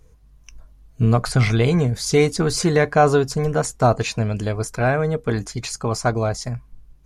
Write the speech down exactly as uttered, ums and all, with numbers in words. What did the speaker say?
Но, к сожалению, все эти усилия оказываются недостаточными для выстраивания политического согласия.